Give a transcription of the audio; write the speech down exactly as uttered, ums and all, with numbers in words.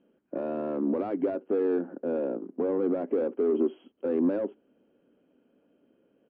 Um, when I got there, uh, well, let me back up. There was a, a male